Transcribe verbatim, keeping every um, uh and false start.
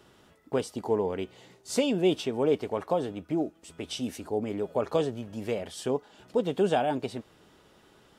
questi colori. Se invece volete qualcosa di più specifico, o meglio qualcosa di diverso, potete usare anche se